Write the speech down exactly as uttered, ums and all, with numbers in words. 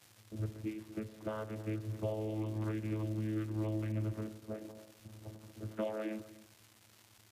The beat that started this ball of radio weird rolling in the first place. The story